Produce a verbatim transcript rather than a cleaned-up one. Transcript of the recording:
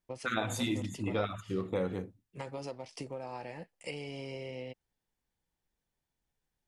cosa Ah, molto sì, sì, sì, particolare, grazie, ok, ok. una cosa particolare. E